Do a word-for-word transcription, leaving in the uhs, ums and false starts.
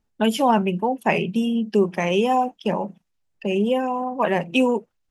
nói chung là mình cũng phải đi từ cái ờ, kiểu cái ờ, gọi là ưu